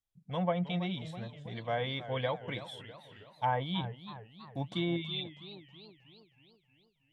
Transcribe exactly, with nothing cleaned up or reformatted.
não vai entender isso, né? Ele vai olhar o preço. Aí, o que